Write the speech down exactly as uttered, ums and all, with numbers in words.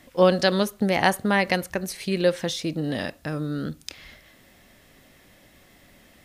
Und da mussten wir erstmal ganz, ganz viele verschiedene ähm,